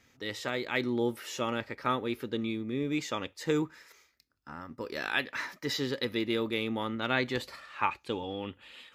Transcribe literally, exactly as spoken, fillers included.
this. I, I love Sonic. I can't wait for the new movie, Sonic two. Um, but yeah, I, this is a video game one that I just had to own.